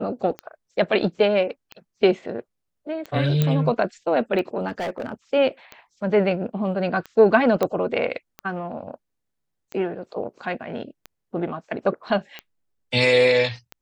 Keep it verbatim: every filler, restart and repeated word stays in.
の子がやっぱりいて、一定数。で、そんその子ええ。たちとやっぱりこう仲良くなって、ま、全然ほんとに学校外のところで、あの、色々と海外に飛び回ったりとか。ええ。